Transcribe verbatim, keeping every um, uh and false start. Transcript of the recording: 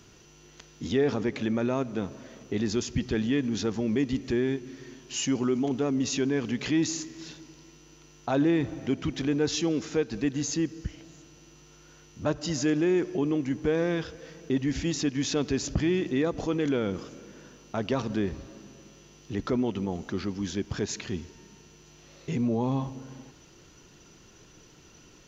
Hier, avec les malades et les hospitaliers, nous avons médité sur le mandat missionnaire du Christ. Allez de toutes les nations, faites des disciples, baptisez-les au nom du Père et du Fils et du Saint-Esprit et apprenez-leur à garder les commandements que je vous ai prescrits. Et moi,